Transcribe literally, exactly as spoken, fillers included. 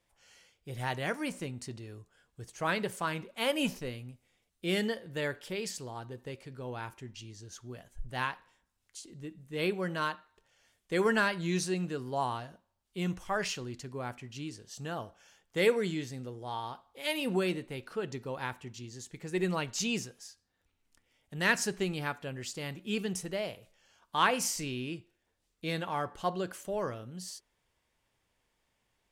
It had everything to do with trying to find anything in their case law that they could go after Jesus with. That they were not, they were not using the law impartially to go after Jesus. No, they were using the law any way that they could to go after Jesus because they didn't like Jesus. And that's the thing you have to understand. Even today, I see in our public forums